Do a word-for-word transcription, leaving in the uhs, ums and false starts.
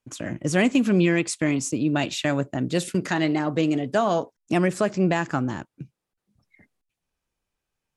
Is there anything from your experience that you might share with them, just from kind of now being an adult and reflecting back on that?